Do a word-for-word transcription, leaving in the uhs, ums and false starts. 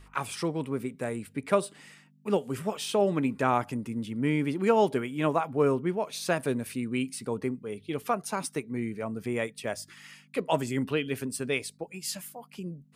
I've struggled with it, Dave, because look, we've watched so many dark and dingy movies. We all do it. You know, that world. We watched Seven a few weeks ago, didn't we? You know, fantastic movie on the V H S. Obviously completely different to this, but it's a fucking